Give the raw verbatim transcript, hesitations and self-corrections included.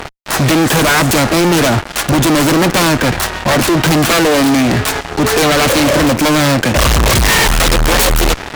दिन खराब जाता है मेरा, मुझे नजर मत आया कर। और तू ठुमका लो नहीं है, कुत्ते वाला पेंटर मतलब आया कर।